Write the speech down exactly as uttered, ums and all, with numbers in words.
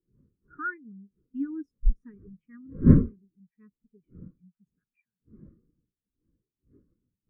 Currently, Beale is presiding chairman of the Committee on Transportation and Infrastructure.